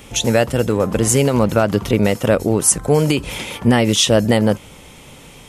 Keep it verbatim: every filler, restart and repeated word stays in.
Vetar duva brzinom od dva do tri metra u sekundi, najviša dnevna